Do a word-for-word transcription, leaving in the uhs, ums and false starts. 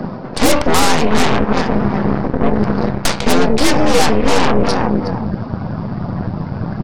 Why? Give me a hand.